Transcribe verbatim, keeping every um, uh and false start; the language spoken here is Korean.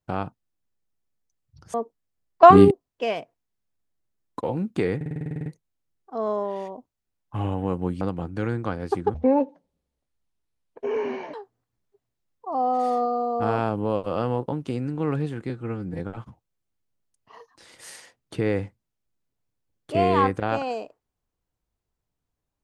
사, 어, 이, 꽁깨. 껌게? 어, 아, 뭐야, 뭐, 이거 하나 만들어낸 거 아니야, 지금? 어, 아, 뭐, 아, 뭐, 껌게 있는 걸로 해줄게, 그러면 내가. 게, 깨야, 게다, 깨.